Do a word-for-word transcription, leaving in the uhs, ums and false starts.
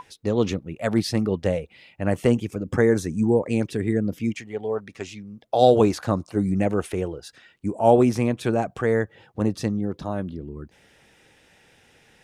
diligently every single day. And I thank you for the prayers that you will answer here in the future, dear Lord, because you always come through. You never fail us. You always answer that prayer when it's in your time, dear Lord.